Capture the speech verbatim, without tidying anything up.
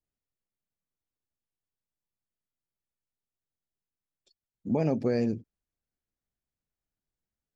Bueno, pues